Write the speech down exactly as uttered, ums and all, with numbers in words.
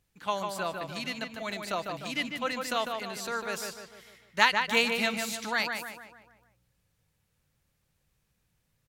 call himself, and he didn't appoint himself, and he didn't put himself in a service that gave him strength.